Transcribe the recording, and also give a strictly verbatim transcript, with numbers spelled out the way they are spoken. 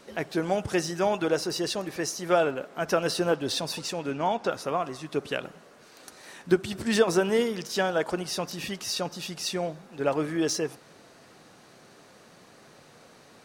Actuellement président de l'association du Festival international de science-fiction de Nantes, à savoir les Utopiales. Depuis plusieurs années, il tient la chronique scientifique Scientifiction de la revue S F